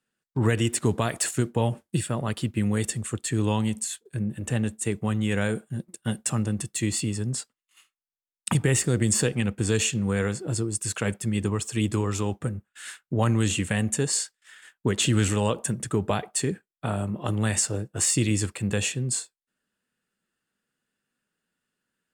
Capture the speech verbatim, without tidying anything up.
ready to go back to football. He felt like he'd been waiting for too long. He'd intended to take one year out, and it, and it turned into two seasons. He'd basically been sitting in a position where, as, as it was described to me, there were three doors open. One was Juventus, which he was reluctant to go back to, um, unless a, a series of conditions